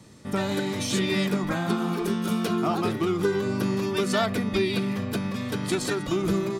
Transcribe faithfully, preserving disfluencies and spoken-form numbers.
Fishing around, I'm as blue as I can be, just as blue.